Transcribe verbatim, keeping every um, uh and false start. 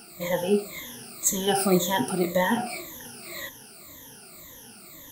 heavy, so you definitely can't put it back.